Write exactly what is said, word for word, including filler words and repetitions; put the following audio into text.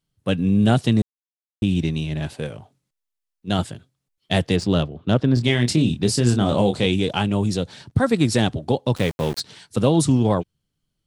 but nothing is guaranteed in the N F L. Nothing at this level. Nothing is guaranteed. This isn't a, okay, I know he's a perfect example. Go, okay, folks, for those who are